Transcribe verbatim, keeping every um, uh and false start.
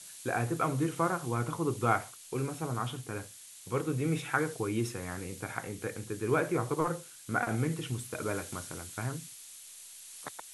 لأ، هتبقى مدير فرع وهتاخد الضعف، قُل مثلًا عشرة آلاف. برضه دي مش حاجة كويسة، يعني أنت ح أنت أنت دلوقتي يعتبر ما أمّنتش مستقبلك مثلًا، فاهم؟